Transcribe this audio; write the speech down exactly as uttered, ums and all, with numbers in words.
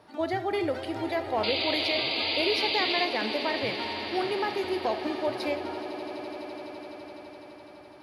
কোজাগরী লক্ষ্মী পূজা কবে পড়েছে এরই সাথে আপনারা জানতে পারবেন পূর্ণিমা তিথি কখন পড়ছে।